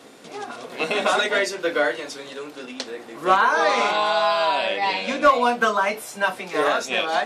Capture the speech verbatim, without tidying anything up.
Yeah. Like Rise of the Guardians when you don't believe it. Like, right. Right. right! You don't want the lights snuffing out, yes, yes. Right?